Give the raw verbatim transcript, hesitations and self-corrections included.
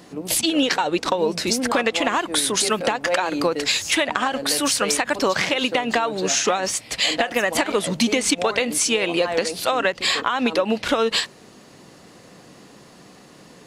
წინ იყავით ყოველთვის თქვენ და ჩვენ არ გსურს რომ დაგკარგოთ ჩვენ არ გსურს რომ საქართველოს ხელიდან გაუშვას რადგანაც საქართველოს უდიდესი პოტენციალი აქვს და სწორედ ამიტომ უფრო